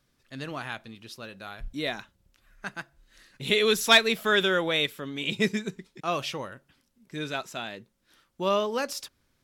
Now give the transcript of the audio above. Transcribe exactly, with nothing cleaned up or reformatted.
And then what happened? You just let it die? Yeah. It was slightly further away from me. Oh, sure. Because it was outside. Well, let's... T-